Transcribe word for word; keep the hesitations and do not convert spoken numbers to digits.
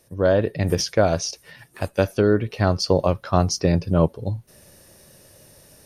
read and discussed at the Third Council of Constantinople.